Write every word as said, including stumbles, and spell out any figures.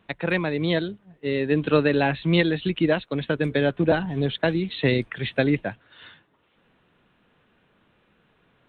crema de miel eh, dentro de las mieles líquidas con esta temperatura en Euskadi se cristaliza.